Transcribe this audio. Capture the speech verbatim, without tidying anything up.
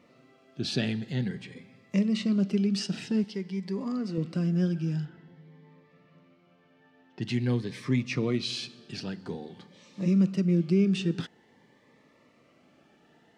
the same energy. אלה שמטילים ספק יגידו, אה, זו אותה אנרגיה. Did you know that free choice is like gold? האם אתם יודעים ש...